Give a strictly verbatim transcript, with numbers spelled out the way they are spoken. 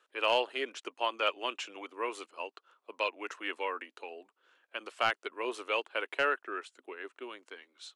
It all hinged upon that luncheon with Roosevelt, about which we have already told, and the fact that Roosevelt had a characteristic way of doing things.